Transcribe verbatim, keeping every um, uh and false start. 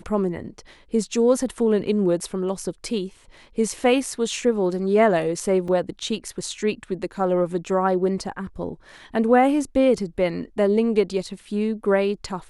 prominent. His jaws had fallen inwards from loss of teeth. His face was shriveled and yellow, save where the cheeks were streaked with the colour of a dry winter apple, and where his beard had been there lingered yet a few grey tufts